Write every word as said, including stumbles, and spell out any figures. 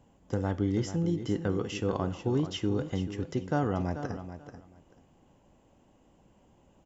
The library recently did a roadshow on Hoey Choo and Juthika Ramanathan.